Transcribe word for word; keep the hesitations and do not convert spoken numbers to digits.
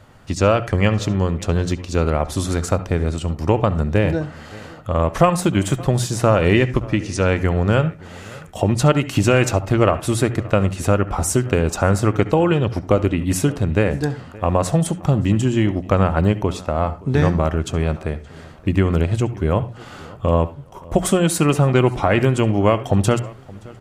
기자, 경향신문 전현직 기자들 압수수색 사태에 대해서 좀 물어봤는데 네. 어, 프랑스 뉴스통신사 에이에프피 기자의 경우는 검찰이 기자의 자택을 압수수색했다는 기사를 봤을 때 자연스럽게 떠올리는 국가들이 있을 텐데 네. 아마 성숙한 민주주의 국가는 아닐 것이다. 네. 이런 말을 저희한테 미디어오늘에 해줬고요. 어, 폭스뉴스를 상대로 바이든 정부가 검찰